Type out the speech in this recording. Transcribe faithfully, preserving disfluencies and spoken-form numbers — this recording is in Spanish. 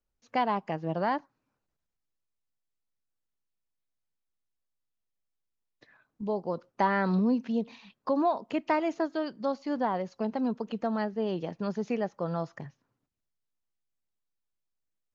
Caracas, ¿verdad? Bogotá, muy bien. ¿Cómo, qué tal esas do- dos ciudades? Cuéntame un poquito más de ellas. No sé si las conozcas.